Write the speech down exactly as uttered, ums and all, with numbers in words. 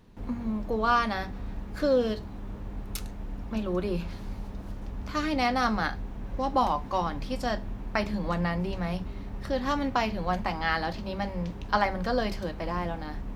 อืมกูว่านะ คือไม่รู้ดิ ถ้าให้แนะนำอะว่าบอกก่อนที่จะไปถึงวันนั้นดีไหม คือถ้ามันไปถึงวันแต่งงานแล้วทีนี้มันอะไรมันก็เลยเถิดไปได้แล้วนะ